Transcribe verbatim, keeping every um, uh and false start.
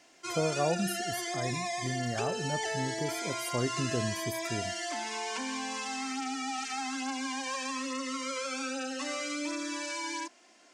Vektorraums ist ein linear unabhängiges Erzeugenden-System.